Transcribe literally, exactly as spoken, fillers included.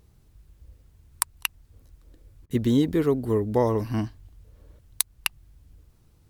Bibinyi bi regoro bɔɔlo ho.